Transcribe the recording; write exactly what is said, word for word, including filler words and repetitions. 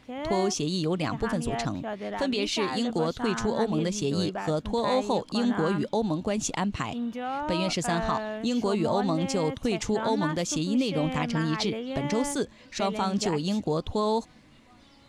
脱欧协议由两部分组成，分别是英国退出欧盟的协议和脱欧后英国与欧盟关系安排。本月十三号，英国与欧盟就退出欧盟的协议内容达成一致。本周四，双方就英国脱欧